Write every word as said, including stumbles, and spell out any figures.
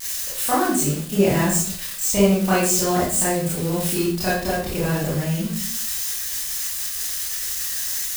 Phronsie, he asked, standing quite still at sight of the little feet tucked up to get out of the rain.